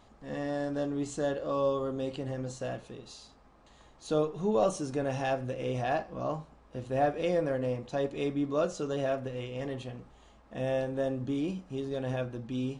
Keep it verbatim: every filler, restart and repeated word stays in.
And then we said, oh, we're making him a sad face. So who else is going to have the A hat? Well, if they have A in their name, type A B blood, so they have the A antigen. And then B, he's going to have the B